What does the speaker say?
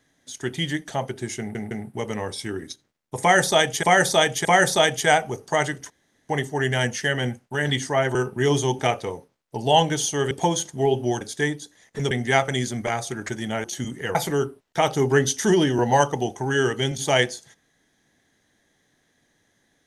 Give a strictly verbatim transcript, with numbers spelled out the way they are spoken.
Strategic Competition webinar series. A fireside chat, fireside chat, fireside chat with Project twenty forty-nine Chairman Randy Shriver Ryozo Kato, the longest serving post-World War States and the Japanese ambassador to the United States era. Ambassador Kato brings truly remarkable career of insights